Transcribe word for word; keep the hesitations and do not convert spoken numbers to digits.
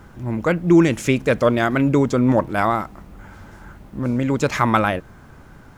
ผมก็ดู Netflix แต่ตอนเนี้ยมันดูจนหมดแล้วอ่ะมันไม่รู้จะทำอะไร